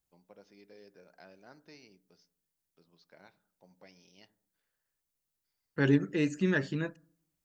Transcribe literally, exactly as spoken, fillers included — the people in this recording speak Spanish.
son para seguir ade- adelante y pues, pues buscar compañía. Pero im- es que imagínate.